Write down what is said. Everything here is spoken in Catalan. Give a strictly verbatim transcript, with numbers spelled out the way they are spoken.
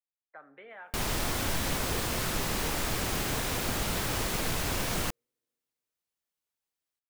També ha...